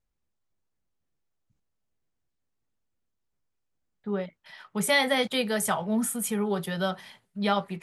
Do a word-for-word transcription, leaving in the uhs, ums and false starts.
对，我现在在这个小公司，其实我觉得要比